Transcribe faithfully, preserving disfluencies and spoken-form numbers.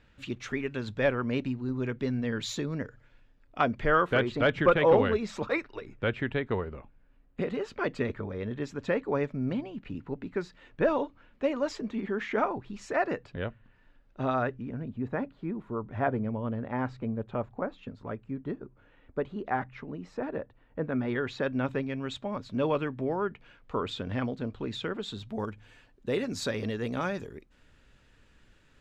If you treated us better, maybe we would have been there sooner. I'm paraphrasing, that's, that's your but takeaway. Only slightly. That's your takeaway, though. It is my takeaway, and it is the takeaway of many people because, Bill, they listened to your show. He said it. Yep. Uh, you know, you thank you for having him on and asking the tough questions like you do. But he actually said it, and the mayor said nothing in response. No other board person, Hamilton Police Services Board, they didn't say anything either.